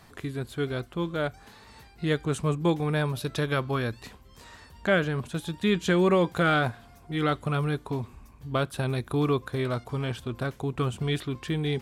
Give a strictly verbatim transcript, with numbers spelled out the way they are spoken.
iznad svega toga, iako smo s Bogom, nemamo se čega bojati. Kažem, što se tiče uroka, ili ako nam neko baca neka uroka ili ako nešto tako u tom smislu čini,